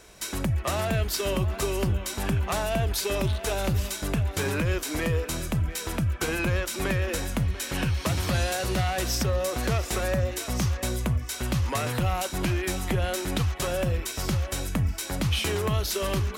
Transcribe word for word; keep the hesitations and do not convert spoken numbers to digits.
I am so cool, I am so tough. Believe me, believe me. But when I saw her face, my heart began to pace. She was so